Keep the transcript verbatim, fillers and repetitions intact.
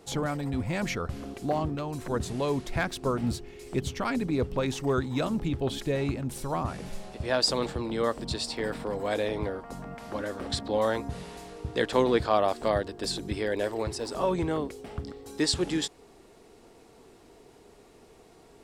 Surrounding New Hampshire, long known for its low tax burdens, it's trying to be a place where young people stay and thrive. If you have someone from New York that's just here for a wedding or whatever, exploring, they're totally caught off guard that this would be here, and everyone says, oh, you know, this would do